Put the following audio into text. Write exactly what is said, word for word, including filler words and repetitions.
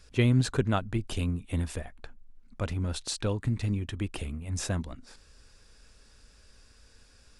James could not be king in effect, but he must still continue to be king in semblance.